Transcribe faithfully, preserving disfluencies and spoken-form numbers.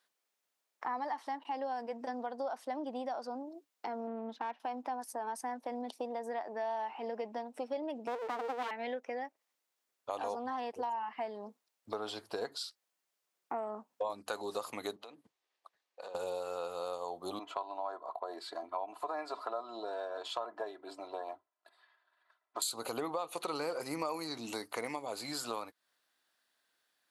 عمل أفلام حلوة جدًا برضه، أفلام جديدة أظن، آمم، مش عارفة إمتى بس مثلًا فيلم الفيل الأزرق ده حلو جدًا، وفي فيلم جديد برضه هيعمله كده أظن هيطلع حلو. Project X آه. آه إنتاجه ضخم جدًا، آآ وبيقولوا إن شاء الله إن هو هيبقى كويس يعني، هو المفروض هينزل خلال الشهر الجاي بإذن الله يعني. بس باكلمك بقى الفترة اللي هي القديمة أوي لكريم عبد العزيز لو هن